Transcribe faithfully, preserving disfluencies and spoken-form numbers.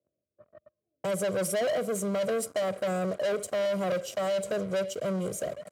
As a result of his mother's background, O'Toole had a childhood rich in music.